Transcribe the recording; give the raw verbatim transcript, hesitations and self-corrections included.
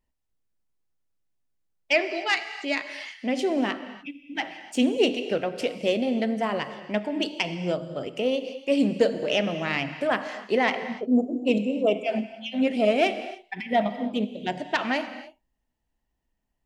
Em cũng vậy, chị ạ. Nói chung là em cũng vậy. Chính vì cái kiểu đọc truyện thế nên đâm ra là nó cũng bị ảnh hưởng bởi cái cái hình tượng của em ở ngoài. Tức là ý là em cũng muốn tìm cái người chồng em như thế, mà bây giờ mà không tìm được là thất vọng đấy.